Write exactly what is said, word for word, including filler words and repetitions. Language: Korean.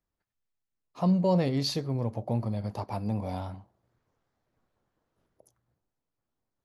한 번에 일시금으로 복권 금액을 다 받는 거야.